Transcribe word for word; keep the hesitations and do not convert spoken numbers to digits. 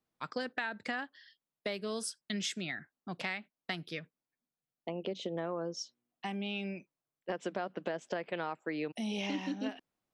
chocolate babka, bagels, and schmear. Okay? Thank you. And get you Noah's. I mean... That's about the best I can offer you. Yeah.